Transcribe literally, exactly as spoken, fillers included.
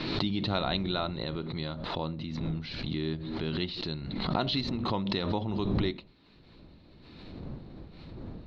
digital eingeladen. Er wird mir von diesem Spiel berichten. Anschließend kommt der Wochenrückblick.